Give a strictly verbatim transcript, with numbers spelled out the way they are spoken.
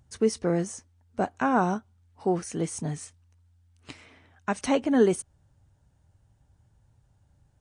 whisperers, but are horse listeners. I've taken a list